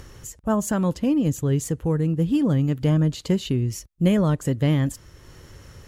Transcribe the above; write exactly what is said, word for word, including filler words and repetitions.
while simultaneously supporting the healing of damaged tissues. Nalox Advanced